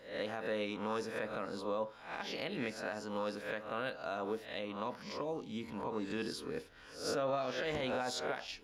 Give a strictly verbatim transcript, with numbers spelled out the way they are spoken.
uh, have a noise effect on it as well. Actually, any mixer that has a noise effect on it uh, with a knob control, you can probably do this with. So uh, I'll show you how you guys scratch